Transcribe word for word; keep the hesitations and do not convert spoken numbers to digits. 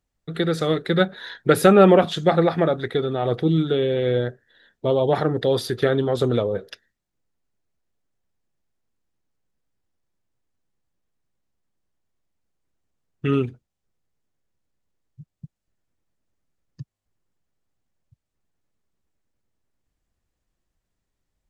كده سواء كده. بس انا ما رحتش البحر الاحمر قبل كده، انا على طول آه، ببقى بحر متوسط يعني معظم الاوقات. امم.